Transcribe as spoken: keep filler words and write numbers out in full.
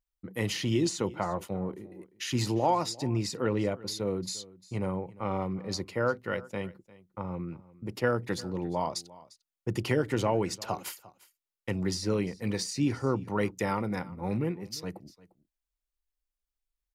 and she is so powerful. She's lost in these early episodes, you know, um, as a character, I think. Um, the character's a little lost, but the character's always tough and resilient. And to see her break down in that moment, it's like,